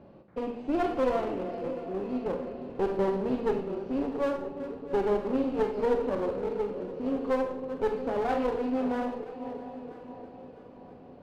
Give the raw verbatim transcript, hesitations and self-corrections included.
En siete años incluido el dos mil veinticinco, de dos mil dieciocho a dos mil veinticinco, el salario mínimo